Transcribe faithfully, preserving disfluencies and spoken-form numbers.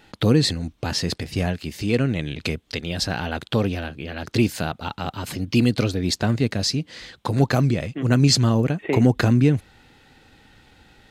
actores en un pase especial que hicieron en el que tenías al actor y a la, y a la actriz a, a, a centímetros de distancia casi. ¿Cómo cambia, eh? Una misma obra, sí. ¿Cómo cambia?